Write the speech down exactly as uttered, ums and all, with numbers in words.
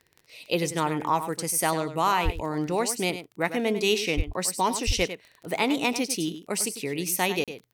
It is not an offer to sell or buy or endorsement, recommendation, or sponsorship of any entity or security cited.